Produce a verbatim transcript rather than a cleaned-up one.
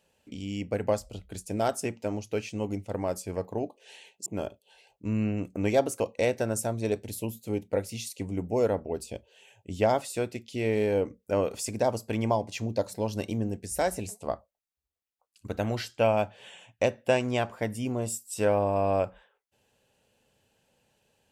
и борьба с прокрастинацией, потому что очень много информации вокруг. Естественно, м, Но я бы сказал, это на самом деле присутствует практически в любой работе. Я все-таки всегда воспринимал, почему так сложно именно писательство, потому что это необходимость а,